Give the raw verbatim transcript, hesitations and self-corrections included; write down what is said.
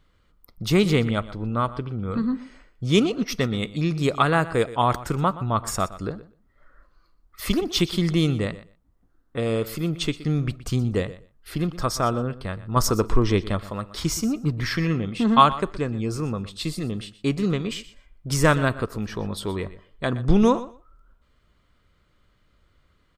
J J mi yaptı bunu, ne yaptı bilmiyorum. Hı hı. Yeni üçlemeye ilgiyi, alakayı artırmak maksatlı film çekildiğinde, e, film çekimi bittiğinde, film tasarlanırken, masada projeyken falan kesinlikle düşünülmemiş, hı hı. arka planı yazılmamış, çizilmemiş, edilmemiş gizemler katılmış olması oluyor. Yani bunu